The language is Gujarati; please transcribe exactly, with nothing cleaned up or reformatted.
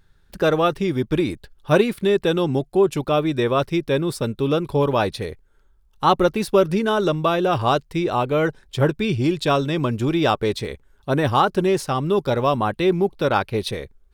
કરવાથી વિપરીત, હરીફને તેનો મુક્કો ચૂકાવી દેવાથી તેનું સંતુલન ખોરવાય છે, આ પ્રતિસ્પર્ધીના લંબાયેલા હાથથી આગળ ઝડપી હિલચાલને મંજૂરી આપે છે અને હાથને સામનો કરવા માટે મુક્ત રાખે છે.